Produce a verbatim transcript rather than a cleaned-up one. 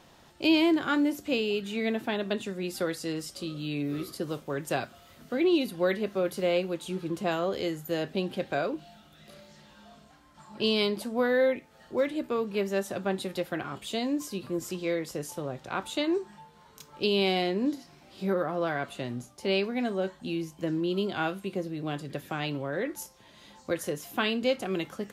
And on this page, you're going to find a bunch of resources to use to look words up. We're going to use Word Hippo today, which you can tell is the pink hippo. And to Word, Word Hippo gives us a bunch of different options. So you can see here it says select option. And here are all our options. Today we're going to look use the meaning of because we want to define words. Where it says find it, I'm going to click